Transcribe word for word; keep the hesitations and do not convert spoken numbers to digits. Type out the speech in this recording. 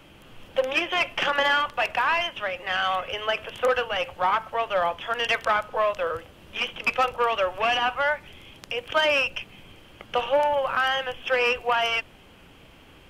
The music coming out by guys right now in like the sort of like rock world or alternative rock world or used to be punk world or whatever, it's like the whole I'm a straight white